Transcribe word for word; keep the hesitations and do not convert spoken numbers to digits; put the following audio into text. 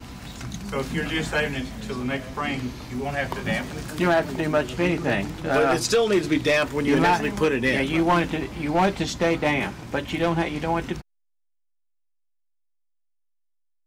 So if you're just saving it till the next spring, you won't have to dampen it? You don't have to do much of anything. But uh, it still needs to be damped when you, you initially might, put it in. Yeah, you want it to you want it to stay damp, but you don't have you don't want it to